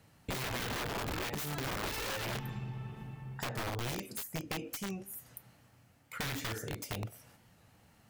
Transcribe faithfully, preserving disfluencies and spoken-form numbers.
I believe it's the eighteenth. Pretty sure it's eighteenth.